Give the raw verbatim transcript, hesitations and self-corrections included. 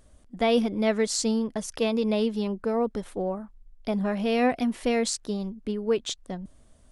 They had never seen a Scandinavian girl before, and her hair and fair skin bewitched them.